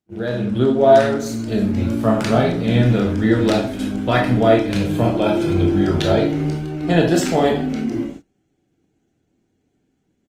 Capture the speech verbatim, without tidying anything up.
Red and blue wires in the front right and the rear left. Black and white in the front left and the rear right. And at this point,